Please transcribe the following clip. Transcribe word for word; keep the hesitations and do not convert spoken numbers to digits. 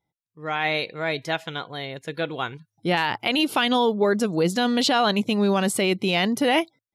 Right, right. Definitely. It's a good one. Yeah. Any final words of wisdom, Michelle? Anything we want to say at the end today?